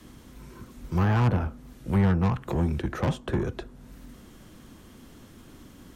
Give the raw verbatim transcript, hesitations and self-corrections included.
My Ada, we are not going to trust to it.